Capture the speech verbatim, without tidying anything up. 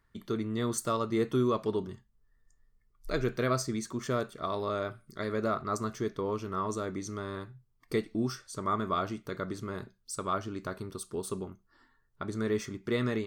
ktorí neustále dietujú a podobne. Takže treba si vyskúšať, ale aj veda naznačuje to, že naozaj by sme, keď už sa máme vážiť, tak aby sme sa vážili takýmto spôsobom. Aby sme riešili priemery,